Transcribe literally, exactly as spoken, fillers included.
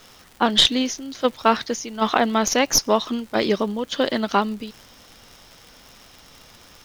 Anschließend verbrachte sie noch einmal sechs Wochen bei ihrer Mutter in Rambi.